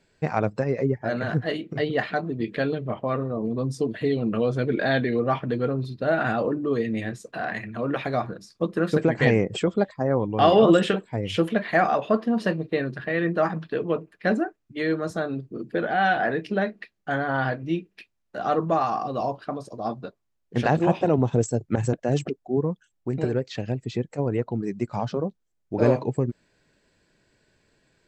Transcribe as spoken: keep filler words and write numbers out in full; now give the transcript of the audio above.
على بتاعي اي حاجه. انا اي اي حد بيتكلم في حوار رمضان صبحي وان هو ساب الاهلي وراح لبيراميدز ده، هقول له يعني هس... يعني هقول له حاجه واحده بس: حط شوف نفسك لك مكانه. حياه، شوف لك حياه، اه والله اه والله، شوف شوف لك حياه. شوف لك حياه، او حط نفسك مكانه. تخيل انت واحد بتقبض كذا، جه مثلا فرقه قالت لك انا هديك اربع اضعاف خمس اضعاف ده، مش انت عارف حتى هتروح؟ لو ما حسبت ما حسبتهاش بالكوره، وانت مم. دلوقتي شغال في شركه وليكن بتديك عشرة، وجالك اه اوفر